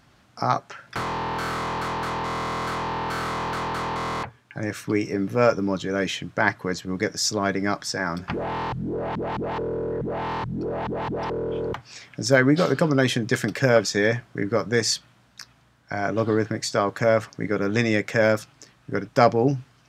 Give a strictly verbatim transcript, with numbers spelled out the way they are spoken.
up. And if we invert the modulation backwards, we'll get the sliding up sound. And so we've got the combination of different curves here. We've got this uh, logarithmic style curve, we've got a linear curve, we've got a double,